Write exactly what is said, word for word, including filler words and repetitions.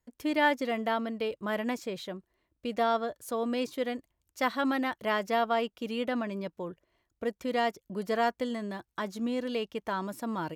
പൃഥ്വിരാജ് രണ്ടാമന്റെ മരണശേഷം പിതാവ് സോമേശ്വരൻ ചഹമന രാജാവായി കിരീടമണിഞ്ഞപ്പോൾ പൃഥ്വിരാജ് ഗുജറാത്തിൽ നിന്ന് അജ്മീറിലേക്ക് താമസം മാറി.